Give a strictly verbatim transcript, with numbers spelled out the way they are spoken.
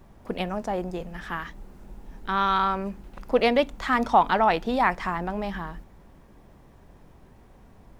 คุณเอ็มต้องใจเย็นๆนะคะคุณเอ็มได้ทานของอร่อยที่อยากทานบ้างไหมคะ